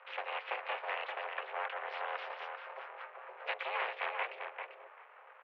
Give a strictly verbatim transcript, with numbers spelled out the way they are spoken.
for the effective management of water resources. The P R P